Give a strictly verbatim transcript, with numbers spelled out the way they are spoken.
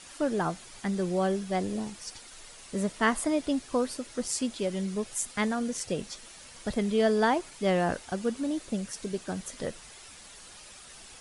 for love and the world well lost is a fascinating course of procedure in books and on the stage, but in real life there are a good many things to be considered.